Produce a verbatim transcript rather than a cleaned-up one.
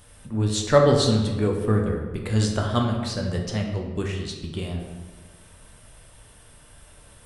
It was troublesome to go further because the hummocks and the tangled bushes began.